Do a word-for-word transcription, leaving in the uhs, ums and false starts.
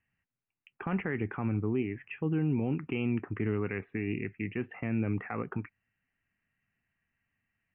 Contrary to common belief, children won't gain computer literacy if you just hand them tablet computers.